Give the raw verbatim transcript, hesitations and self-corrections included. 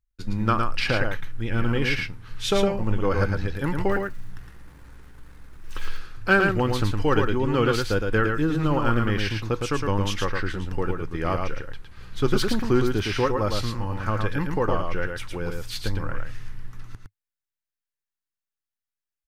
not check the animation. So I'm going to go ahead and hit import. And once imported, you will notice that there is no animation clips or bone structures imported with the object. So this concludes this short lesson on how to import objects with Stingray.